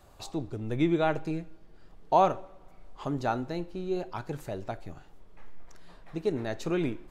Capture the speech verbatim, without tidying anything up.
वास्तु गंदगी बिगाड़ती है और हम जानते हैं कि ये आखिर फैलता क्यों है। देखिए नेचुरली